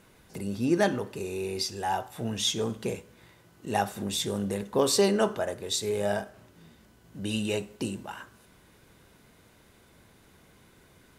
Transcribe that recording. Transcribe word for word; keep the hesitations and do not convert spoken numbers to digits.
restringida, lo que es la función que la función del coseno para que sea biyectiva.